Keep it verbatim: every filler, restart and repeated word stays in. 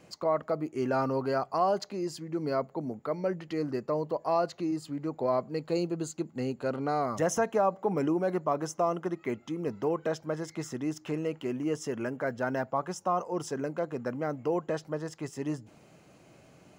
Squad का भी ऐलान हो गया। आज की इस वीडियो में आपको मुकम्मल डिटेल देता हूं, तो आज की इस वीडियो को आपने कहीं पे भी स्किप नहीं करना। जैसा कि आपको मालूम है कि पाकिस्तान क्रिकेट टीम ने दो टेस्ट मैचेस की सीरीज खेलने के लिए श्रीलंका जाना है। पाकिस्तान और श्रीलंका के दरमियान दो टेस्ट मैचेस की सीरीज